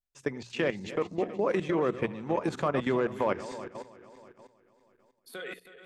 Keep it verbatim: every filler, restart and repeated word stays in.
things change. But what, what is your opinion? What is kind of your advice? So